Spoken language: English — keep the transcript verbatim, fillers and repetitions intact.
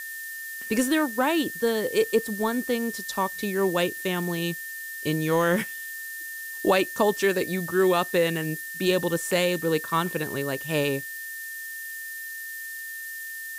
Because they're right. The it, it's one thing to talk to your white family in your white culture that you grew up in and be able to say really confidently, like, hey,